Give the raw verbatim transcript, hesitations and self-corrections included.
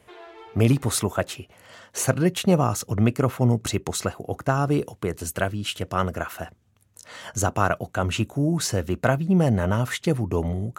Milí posluchači, srdečně vás od mikrofonu při poslechu Oktávy opět zdraví Štěpán Grafe. Za pár okamžiků se vypravíme na návštěvu domů,